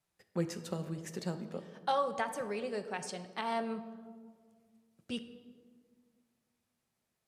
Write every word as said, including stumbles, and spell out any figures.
wait till twelve weeks to tell people? Oh, that's a really good question. Um, be